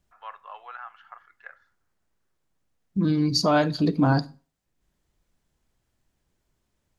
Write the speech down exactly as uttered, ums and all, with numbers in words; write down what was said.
برضو أولها مش حرف الكاف. امم ثواني خليك معايا.